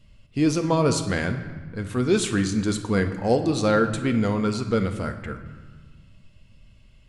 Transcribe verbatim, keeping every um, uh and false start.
He is a modest man, and for this reason disclaimed all desire to be known as a benefactor.